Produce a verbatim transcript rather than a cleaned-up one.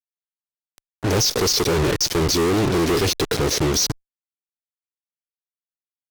Was kostet eine Expansion, wenn wir Rechte kaufen müssen?